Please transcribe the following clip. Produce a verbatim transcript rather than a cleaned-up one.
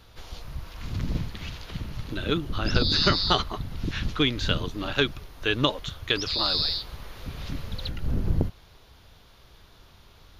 No, I hope there are queen cells, and I hope they're not going to fly away.